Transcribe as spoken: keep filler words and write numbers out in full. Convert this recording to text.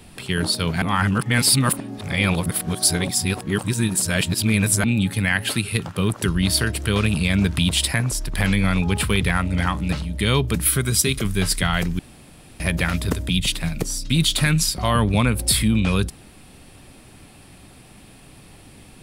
here, so I'm man smurf. I love the looks of it. See here is the session. This means that you can actually hit both the research building and the beach tents, depending on which way down the mountain that you go. But for the sake of this guide, we head down to the beach tents. Beach tents are one of two military